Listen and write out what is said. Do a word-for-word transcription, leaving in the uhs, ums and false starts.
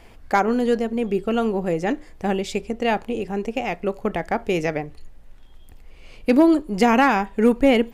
কারণে যদি আপনি বিকলাঙ্গ হয়ে যান তাহলে সেক্ষেত্রে আপনি এখান থেকে এক লক্ষ টাকা পেয়ে যাবেন। এবং যারা রূপের